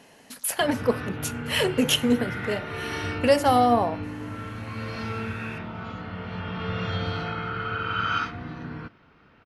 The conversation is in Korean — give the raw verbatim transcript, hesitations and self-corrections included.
사는 것 같은 느낌이었는데 그래서